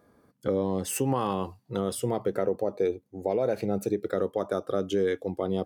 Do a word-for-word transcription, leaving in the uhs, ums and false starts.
suma, suma pe care o poate, valoarea finanțării pe care o poate atrage compania